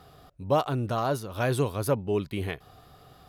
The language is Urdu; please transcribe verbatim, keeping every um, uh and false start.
بہ انداز غیظ و غضب بولتی ہیں۔